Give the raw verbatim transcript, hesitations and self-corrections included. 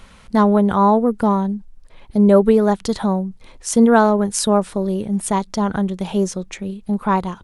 Now when all were gone, and nobody left at home, Cinderella went sorrowfully and sat down under the hazel tree and cried out,